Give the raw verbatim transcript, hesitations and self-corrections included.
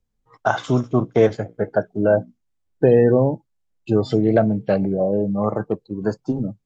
Azul turquesa, espectacular. Pero yo soy de la mentalidad de no repetir destino.